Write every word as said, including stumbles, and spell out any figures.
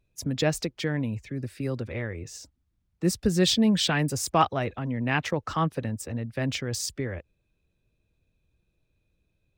its majestic journey through the field of Aries. This positioning shines a spotlight on your natural confidence and adventurous spirit.